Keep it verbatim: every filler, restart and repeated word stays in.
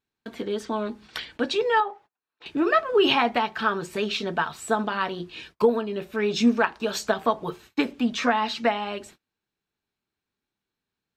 to this one. But you know, remember we had that conversation about somebody going in the fridge, you wrap your stuff up with fifty trash bags.